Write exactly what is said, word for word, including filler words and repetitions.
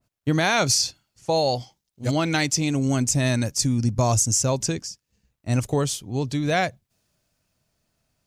Your Mavs fall yep. one nineteen to one ten to the Boston Celtics. And, of course, we'll do that